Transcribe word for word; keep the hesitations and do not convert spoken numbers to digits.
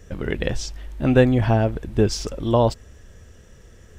whatever it is. And then you have this last